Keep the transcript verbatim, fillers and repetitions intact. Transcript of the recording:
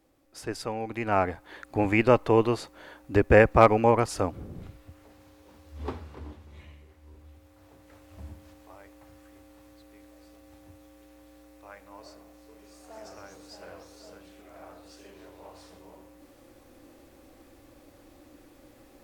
Sessão ordinária. Convido a todos de pé para uma oração. Pai, Filho, Espírito Santo. Pai nosso, que estais no céu, santificado seja o vosso nome.